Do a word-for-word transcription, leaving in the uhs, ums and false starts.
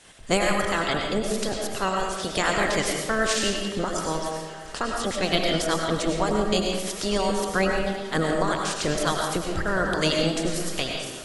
There, without an instant's pause, he gathered his fur-sheathed muscles, concentrated himself into one big steel spring, and launched himself superbly into space.